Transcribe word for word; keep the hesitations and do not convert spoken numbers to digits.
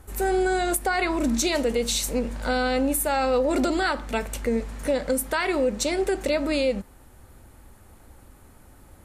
În stare urgentă, deci ni s-a ordonat practic că în stare urgentă trebuie